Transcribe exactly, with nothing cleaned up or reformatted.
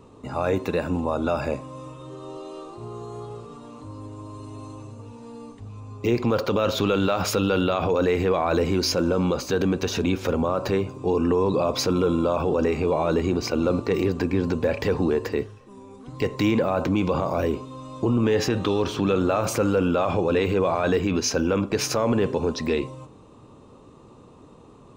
निहायत रहम वाला है। एक मरतबा रसूलुल्लाह सल्लल्लाहु अलैहि वसल्लम मस्जिद में तशरीफ़ फरमा थे और लोग आप सल्लल्लाहु अलैहि वसल्लम के इर्द गिर्द बैठे हुए थे कि तीन आदमी वहाँ आए। उनमें से दो रसूलुल्लाह सल्लल्लाहु अलैहि वसल्लम के सामने पहुँच गए।